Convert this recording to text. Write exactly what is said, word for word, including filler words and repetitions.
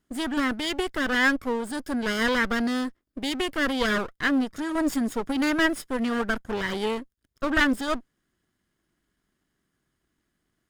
जेब्ला बे बेकारआ आंखौ जोथोन लायालाबानो बे बेकारियाव आंनिख्रुइ उनसिन सफैनाय मानसिफोरनि अर्डारखौ लायो, अब्ला आं जोबोद